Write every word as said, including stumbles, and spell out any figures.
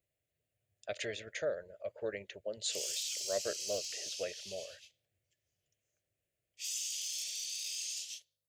After his return, according to one source, Robert loved his wife more.